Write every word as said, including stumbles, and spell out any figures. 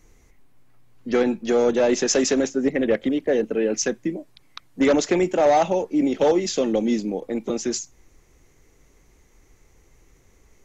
Yo, yo ya hice seis semestres de ingeniería química y entré al séptimo. Digamos que mi trabajo y mi hobby son lo mismo, entonces